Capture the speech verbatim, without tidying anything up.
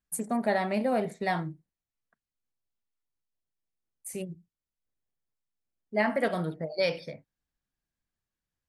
Así con caramelo, el flan. Sí, flan pero con dulce de leche.